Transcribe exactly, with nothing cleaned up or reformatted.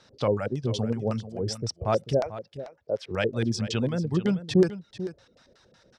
already. There's only one voice this podcast. That's right, ladies and gentlemen. We're going to